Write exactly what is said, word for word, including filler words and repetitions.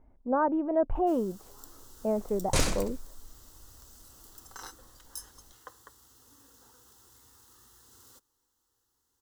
Not even a page, answered the apples.